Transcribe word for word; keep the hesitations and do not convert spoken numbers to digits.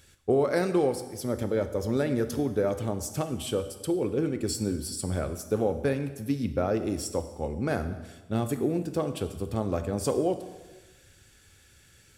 Och en då, som jag kan berätta, som länge trodde att hans tandkött tålde hur mycket snus som helst, det var Bengt Wiberg i Stockholm. Men när han fick ont i tandköttet och tandläkaren sa åt